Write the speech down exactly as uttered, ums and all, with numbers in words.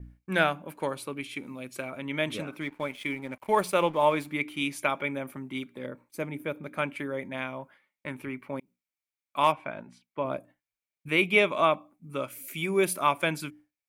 No, of course they'll be shooting lights out. And you mentioned yeah. the three-point shooting, and of course that'll always be a key, stopping them from deep. They're seventy-fifth in the country right now in three-point offense, but they give up the fewest offensive